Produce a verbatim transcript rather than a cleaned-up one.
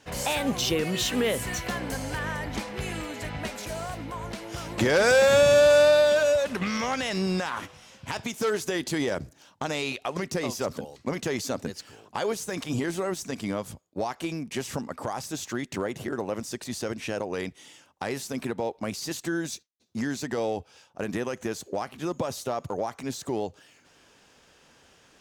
and Jim Schmidt. Good morning. Happy Thursday to you. On a, uh, let me tell you oh, something. Cold. Let me tell you something. It's cool. I was thinking, here's what I was thinking of, walking just from across the street to right here at eleven sixty-seven Shadow Lane. I was thinking about my sisters years ago on a day like this, walking to the bus stop or walking to school.